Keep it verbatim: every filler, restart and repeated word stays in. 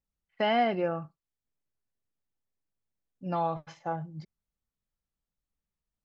Sério? Nossa,